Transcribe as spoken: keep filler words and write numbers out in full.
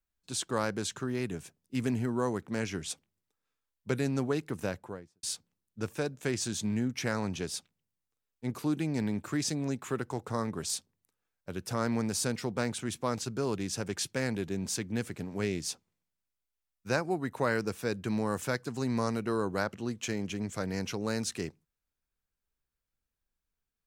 describe as creative, even heroic measures. But in the wake of that crisis, the Fed faces new challenges, including an increasingly critical Congress, at a time when the central bank's responsibilities have expanded in significant ways. That will require the Fed to more effectively monitor a rapidly changing financial landscape.